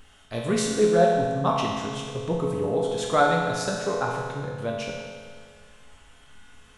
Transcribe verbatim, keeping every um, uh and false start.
I have recently read with much interest a book of yours describing a Central African adventure.